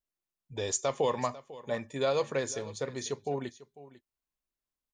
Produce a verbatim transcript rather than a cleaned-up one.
De esta forma, la entidad ofrece un servicio público